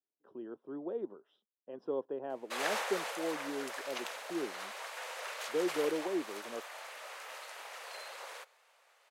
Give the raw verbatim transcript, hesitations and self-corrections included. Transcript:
clear through waivers. And so if they have less than four years of experience, they go to waivers and are